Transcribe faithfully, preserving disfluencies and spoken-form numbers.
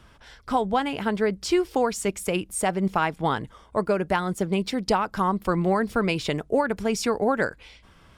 Call one eight hundred two four six eight seven five one or go to balance of nature dot com for more information or to place your order.